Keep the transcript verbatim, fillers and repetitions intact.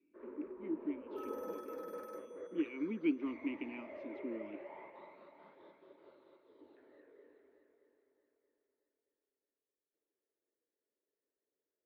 We're pretty much just buddies. Yeah, and we've been drunk making out since we were like